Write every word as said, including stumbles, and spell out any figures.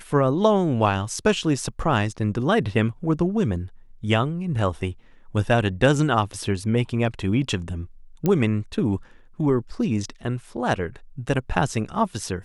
For a long while, specially surprised and delighted him were the women, young and healthy, without a dozen officers making up to each of them. Women, too, who were pleased and flattered that a passing officer